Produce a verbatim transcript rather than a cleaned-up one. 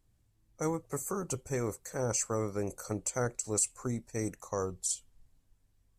I would prefer to pay with cash rather than contactless prepaid cards.